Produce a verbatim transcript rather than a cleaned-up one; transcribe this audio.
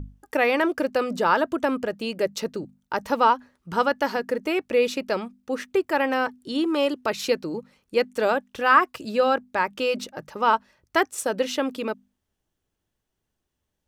क्रयणं कृतं जालपुटं प्रति गच्छतु अथवा भवतः कृते प्रेषितं पुष्टिकरण ई मेल् पश्यतु यत्र ट्र्याक् योर् प्याकेज् अथवा तत्सदृशं किमपि अस्ति।